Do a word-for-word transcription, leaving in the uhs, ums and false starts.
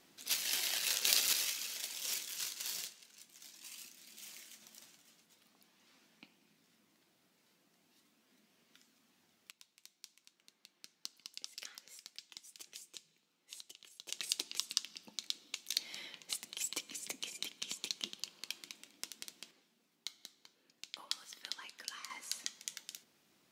Almost feel like glass.